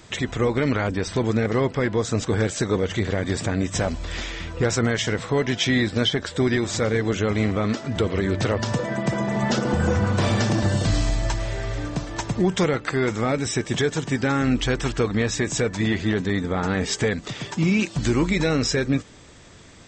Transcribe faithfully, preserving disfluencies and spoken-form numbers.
Program Radija Slobodna Evropa i bosansko-hercegovačkih radiostanica. Ja sam Ešref Hodžić i iz našeg studija u Sarajevu želim vam dobro jutro. Utorak, dvadeset četvrti dan četvrtog mjeseca dvije hiljade dvanaeste i drugi dan sedmice